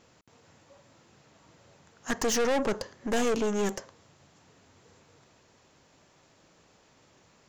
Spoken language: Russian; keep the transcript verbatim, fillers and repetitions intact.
А ты же робот, да или нет?